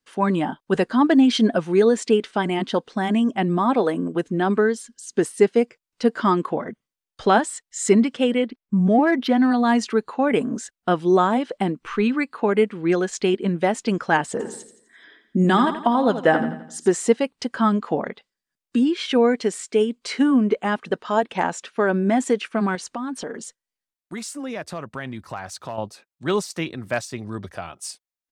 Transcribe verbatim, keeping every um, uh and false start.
California, with a combination of real estate financial planning and modeling with numbers specific to Concord, plus syndicated, more generalized recordings of live and pre-recorded real estate investing classes. Not all of them specific to Concord. Be sure to stay tuned after the podcast for a message from our sponsors. Recently, I taught a brand new class called Real Estate Investing Rubicons.